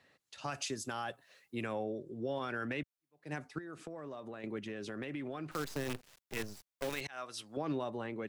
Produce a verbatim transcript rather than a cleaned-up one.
touch is not, you know, one, or maybe people can have three or four love languages, or maybe one person is only has one love language.